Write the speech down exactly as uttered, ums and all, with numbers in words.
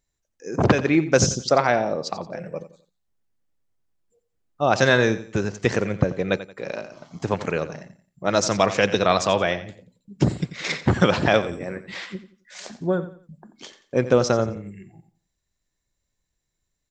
التدريب بس بصراحه صعبه يعني برضه. اه عشان يعني تفتخر ان انت كانك آه، تفهم في الرياضه يعني، وانا اصلا ما بعرفش اعد غير على صوابعي يعني. بحاول يعني. المهم انت مثلا